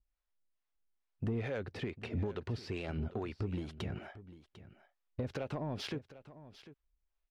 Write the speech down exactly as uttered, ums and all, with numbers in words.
Det är högtryck både på scen och i publiken. Efter att ha avslutat